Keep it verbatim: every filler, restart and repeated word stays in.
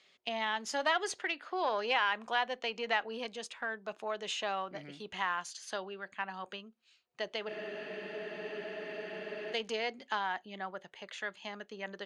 And so that was pretty cool. Yeah, I'm glad that they did that. We had just heard before the show that Mhm. he passed, so we were kinda hoping that they would they did, uh, you know, with a picture of him at the end of the